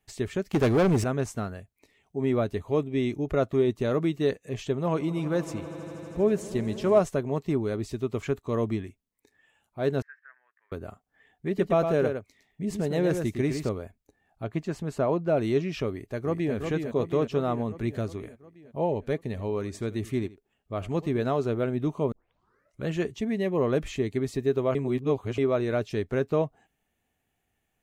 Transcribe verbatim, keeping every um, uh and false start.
Ste všetky tak veľmi zamestnané. Umývate chodby, upratujete a robíte ešte mnoho iných vecí. Povedzte mi, čo vás tak motivuje, aby ste toto všetko robili? A jedna sestra mu odpovedá. Viete, páter, my sme nevesty Kristove. A keďže sme sa oddali Ježišovi, tak robíme všetko to, čo nám on prikazuje. Ó, pekne, hovorí svätý Filip. Váš motív je naozaj veľmi duchovný. Lenže, či by nebolo lepšie, keby ste tieto vašemu idolu žívali radšej preto,